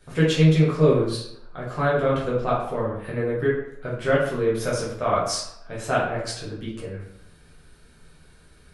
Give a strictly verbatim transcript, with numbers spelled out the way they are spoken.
After changing clothes, I climbed onto the platform, and in a group of dreadfully obsessive thoughts, I sat next to the beacon.